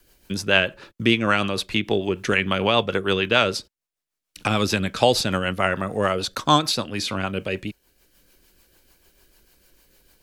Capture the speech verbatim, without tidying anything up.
that being around those people would drain my well, but it really does. I was in a call center environment where I was constantly surrounded by people